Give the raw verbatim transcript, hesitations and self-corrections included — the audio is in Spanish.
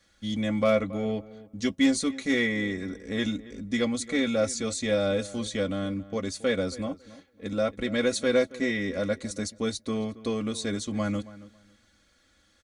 Sin embargo, yo pienso que el, digamos que las sociedades funcionan por esferas, ¿no? La primera esfera que, a la que está expuesto todos los seres humanos